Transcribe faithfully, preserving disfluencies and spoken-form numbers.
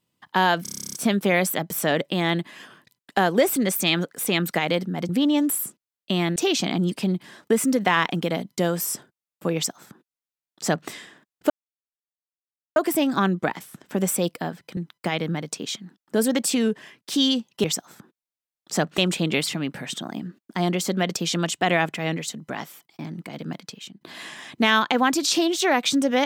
of Tim Ferriss episode and uh, listen to Sam, Sam's guided Medinvenience and meditation, and you can listen to that and get a dose for yourself. So fo- focusing on breath for the sake of guided meditation. Those are the two key get yourself. So game changers for me personally. I understood meditation much better after I understood breath and guided meditation. Now, I want to change directions a bit